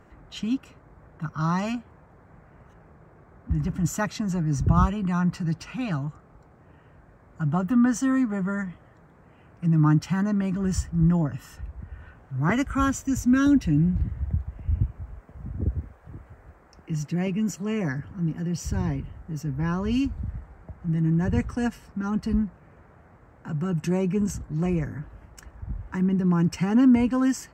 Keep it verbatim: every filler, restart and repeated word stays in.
cheek, the eye, the different sections of his body down to the tail, above the Missouri River in the Montana megaliths north. Right across this mountain is Dragon's Lair on the other side. There's a valley and then another cliff mountain above Dragon's Lair. I'm in the Montana megaliths